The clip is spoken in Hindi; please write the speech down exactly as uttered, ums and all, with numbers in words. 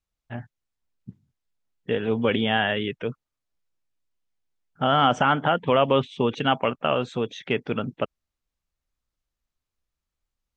हाँ, चलो बढ़िया है ये तो। हाँ आसान था, थोड़ा बहुत सोचना पड़ता और सोच के तुरंत पता।